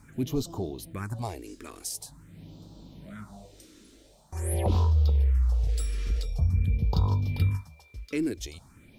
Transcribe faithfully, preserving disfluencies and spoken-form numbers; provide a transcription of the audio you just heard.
which was caused by the mining blast. Energy